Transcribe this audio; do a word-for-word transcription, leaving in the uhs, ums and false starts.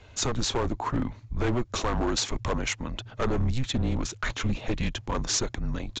satisfy the crew. They were clamorous for punishment, and a mutiny was actually headed by the second mate.